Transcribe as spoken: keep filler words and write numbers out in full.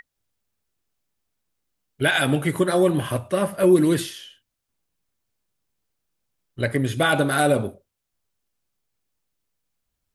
لا، ممكن يكون اول محطة في اول وش، لكن مش بعد ما قلبوا.